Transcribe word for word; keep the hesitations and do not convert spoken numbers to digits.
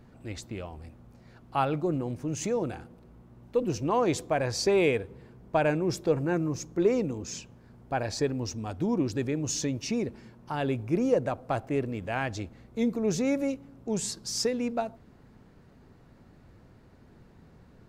neste homem. Algo não funciona. Todos nós, para ser, para nos tornarmos plenos, para sermos maduros, devemos sentir a alegria da paternidade, inclusive os celibatários.